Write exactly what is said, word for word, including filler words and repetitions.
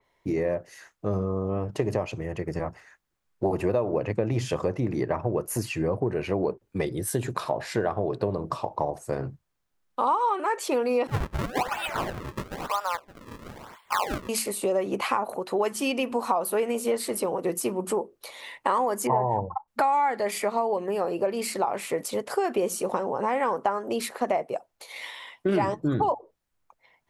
也，呃，这个叫什么呀？这个叫，我觉得我这个历史和地理，然后我自学，或者是我每一次去考试，然后我都能考高分。哦，那挺厉害。历史学的一塌糊涂，我记忆力不好，所以那些事情我就记不住。然后我记得哦，高二的时候，我们有一个历史老师，其实特别喜欢我，他让我当历史课代表。然嗯嗯后